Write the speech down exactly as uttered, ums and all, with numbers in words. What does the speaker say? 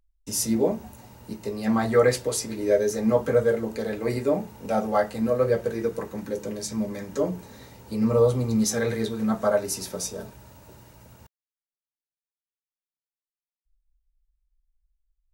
decisivo y tenía mayores posibilidades de no perder lo que era el oído, dado a que no lo había perdido por completo en ese momento. Y número dos, minimizar el riesgo de una parálisis facial.